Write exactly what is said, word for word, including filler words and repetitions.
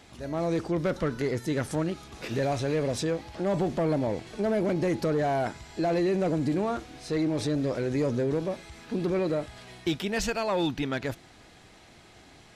Demano disculpes perquè estic afònic de la celebració. No puc parlar molt. No me cuente historia. La leyenda continúa. Seguimos siendo el dios de Europa. Punto pelota. I quina serà la última que